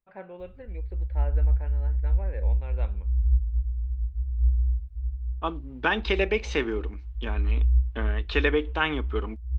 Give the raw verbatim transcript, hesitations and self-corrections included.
makarna olabilir mi? Yoksa bu taze makarnalar falan var ya onlardan mı? Abi ben kelebek seviyorum. Yani e, kelebekten yapıyorum.